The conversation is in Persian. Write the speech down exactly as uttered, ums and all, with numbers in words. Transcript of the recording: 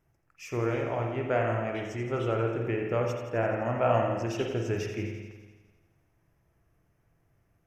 شورای عالی برنامه‌ریزی وزارت بهداشت، درمان و آموزش پزشکی